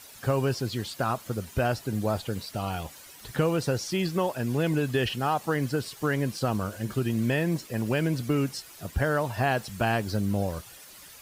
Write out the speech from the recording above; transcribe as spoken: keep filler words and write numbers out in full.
Tecovas is your stop for the best in Western style. Tecovas has seasonal and limited edition offerings this spring and summer, including men's and women's boots, apparel, hats, bags, and more.